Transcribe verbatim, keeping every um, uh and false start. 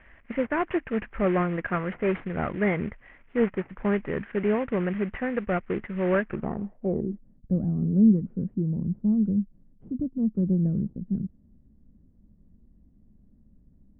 If his object were to prolong the conversation about Lind, he was disappointed, for the old woman had turned abruptly to her work again, and, though Ellen lingered for a few moments longer, she took no further notice of him.